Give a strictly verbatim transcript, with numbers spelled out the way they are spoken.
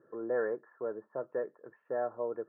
lyrics were the subject of shareholder